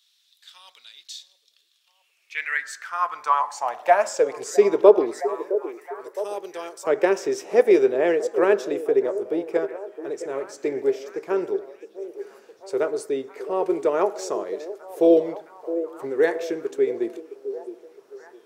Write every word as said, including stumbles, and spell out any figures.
Carbonate generates carbon dioxide gas, so we can see the bubbles. The carbon dioxide gas is heavier than air, and it's gradually filling up the beaker, and it's now extinguished the candle. So that was the carbon dioxide formed from the reaction between the